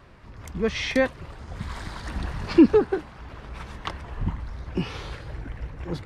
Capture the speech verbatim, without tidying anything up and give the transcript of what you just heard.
Your shit.